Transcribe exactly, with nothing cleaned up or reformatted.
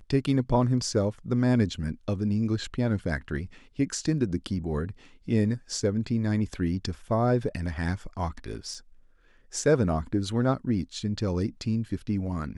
Taking upon himself the management of an English piano factory, he extended the keyboard in seventeen ninety-three to five and a half octaves. Seven octaves were not reached until eighteen fifty-one.